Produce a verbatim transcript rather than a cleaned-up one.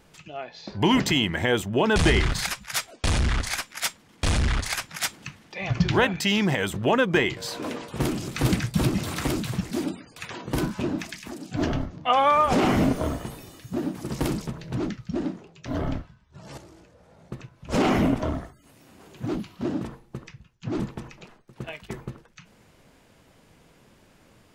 Nice. Blue team has won a base. Damn, Red nice. team has won a base. Oh! Thank you.